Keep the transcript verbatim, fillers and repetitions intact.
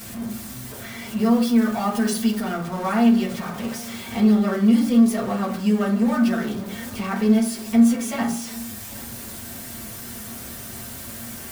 You'll hear authors speak on a variety of topics, and you'll learn new things that will help you on your journey to happiness and success.